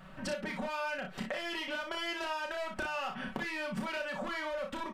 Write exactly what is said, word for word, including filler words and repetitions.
Pijuán, Eric Lamela anota, piden fuera de juego los turcos.